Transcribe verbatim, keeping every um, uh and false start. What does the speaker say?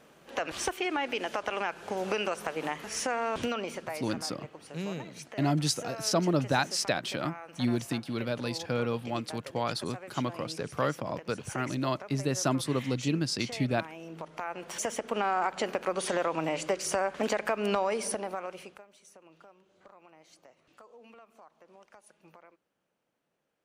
Să fie mai bine, toată lumea cu gândul ăsta vine. Să nu ni se taie salariile, cum se spune. And I'm just, uh, someone of that stature, you would think you would have at least heard of once or twice or come across their profile, but apparently not. Is there some sort of legitimacy to that? Să se pună accent pe produsele românești, deci să încercăm noi să ne valorificăm și să mâncăm românește. Că umblăm foarte mult ca să cumpărăm